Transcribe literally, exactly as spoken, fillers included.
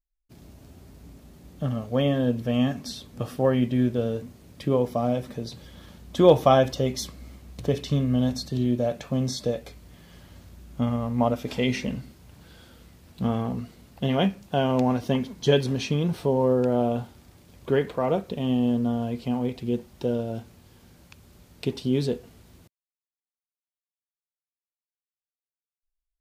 uh, way in advance before you do the two oh five, because two oh five takes fifteen minutes to do that twin stick uh, modification. Um, anyway, I want to thank Jed's Machine for uh, great product, and uh, I can't wait to get uh, get to use it.